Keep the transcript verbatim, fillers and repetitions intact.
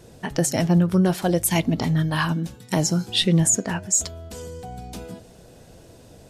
dass wir einfach eine wundervolle Zeit miteinander haben. Also schön, dass du da bist.